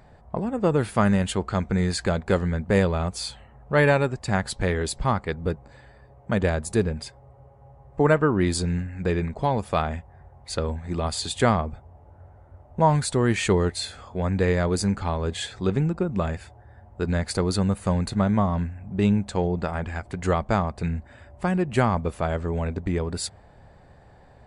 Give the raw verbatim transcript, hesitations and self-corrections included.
A lot of other financial companies got government bailouts right out of the taxpayer's pocket, but my dad's didn't. For whatever reason, they didn't qualify, so he lost his job. Long story short, one day I was in college, living the good life. The next I was on the phone to my mom, being told I'd have to drop out and find a job if I ever wanted to be able to